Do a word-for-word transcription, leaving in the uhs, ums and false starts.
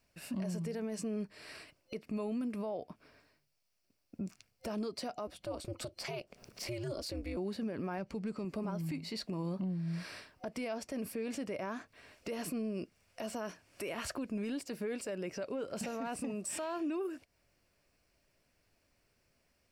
Mm. Altså det der med sådan et moment, hvor der er nødt til at opstå sådan total tillid og symbiose mellem mig og publikum på en meget mm. fysisk måde. Mm. Og det er også den følelse, det er. Det er sådan, altså, det er sgu den vildeste følelse at lægge sig ud, og så var sådan, så nu